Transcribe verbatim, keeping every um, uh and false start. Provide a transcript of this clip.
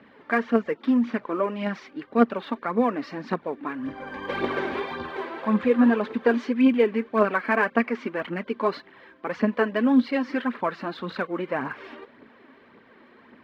casas de quince colonias y cuatro socavones en Zapopan. Confirman el Hospital Civil y el D I F Guadalajara ataques cibernéticos, presentan denuncias y refuerzan su seguridad.